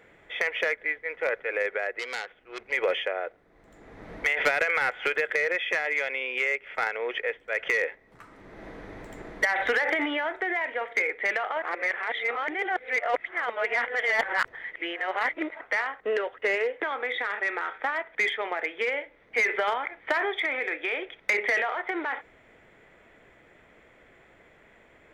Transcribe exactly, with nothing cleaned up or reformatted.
شمشک دیزین تا اطلاع بعدی مسدود می باشد. محور مسدود غیر شریانی یک فنوج اسبکه. در صورت نیاز به دریافت اطلاعات امر هشمان لازم نمایه بغیر لینوهر ده نقطه نام شهر مقصد به شماره هزار صد و چهل و یک اطلاعات